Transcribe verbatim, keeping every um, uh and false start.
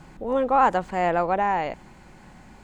ว่ามันก็อาจจะแฟร์เราก็ได้